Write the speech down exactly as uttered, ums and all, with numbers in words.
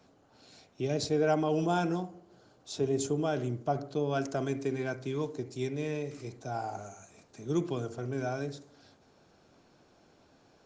Y a ese drama humano se le suma el impacto altamente negativo que tiene esta, este grupo de enfermedades